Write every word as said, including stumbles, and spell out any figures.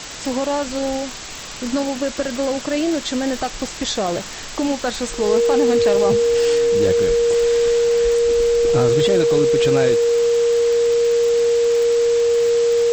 Цього разу знову випередила Україну, чи ми не так поспішали? Кому перше слово? Пане Гончар, вам. Дякую. Звичайно, коли починають